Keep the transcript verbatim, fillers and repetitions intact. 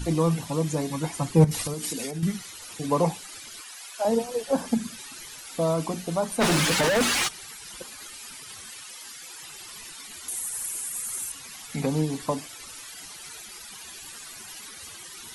اللي هو انتخابات زي ما بيحصل كده انتخابات في الأيام دي، وبروح أيوه أيوه فكنت بكسب الانتخابات. جميل، اتفضل.